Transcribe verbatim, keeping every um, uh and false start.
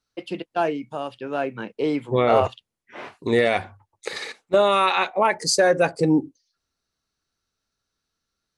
To the day he passed away, mate. Evil wow. bastard. Yeah. No, I, like I said, I can.